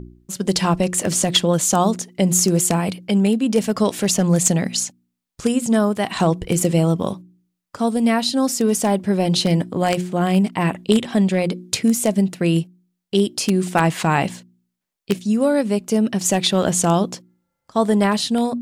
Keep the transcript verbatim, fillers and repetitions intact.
with the topics of sexual assault and suicide and may be difficult for some listeners. Please know that help is available. Call the National Suicide Prevention Lifeline at eight hundred, two seven three, eight two five five. If you are a victim of sexual assault, call the National